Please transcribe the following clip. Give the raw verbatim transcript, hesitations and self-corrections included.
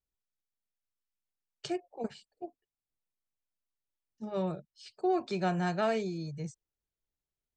結構飛行、そう、飛行機が長いです。